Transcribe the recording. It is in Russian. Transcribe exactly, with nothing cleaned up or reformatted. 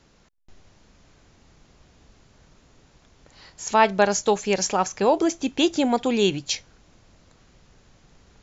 свадьба ростов ярославской области пети матулевич